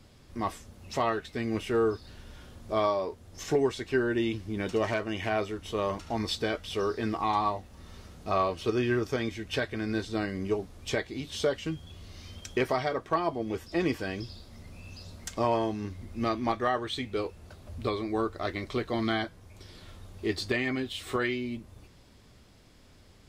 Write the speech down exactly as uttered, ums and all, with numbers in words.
my fire extinguisher, uh, floor security, you know, do I have any hazards uh, on the steps or in the aisle? Uh, so these are the things you're checking in this zone. You'll check each section. If I had a problem with anything, um, my, my driver's seat belt doesn't work, I can click on that. It's damaged, frayed,